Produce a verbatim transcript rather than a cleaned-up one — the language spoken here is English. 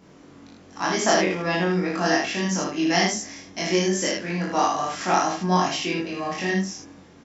are these subject to random recollections of events and phases that bring about a flood of more extreme emotions